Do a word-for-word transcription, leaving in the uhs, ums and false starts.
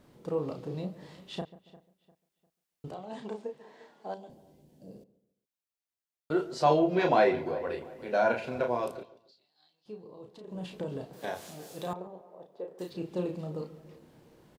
അത്രേ ഉള്ളൂ. അതിന് എന്താണ് വേണ്ടത്? അതാണ് ഒരു സൗമ്യമായിരിക്കും അവിടെ ഈ ഡയറക്ഷന്റെ ഭാഗത്ത്. എനിക്ക് ഒച്ചെടുക്കുന്ന ഇഷ്ടമല്ല. ഒരാൾ ഒച്ചെടുത്ത് ചീത്ത വിളിക്കുന്നത്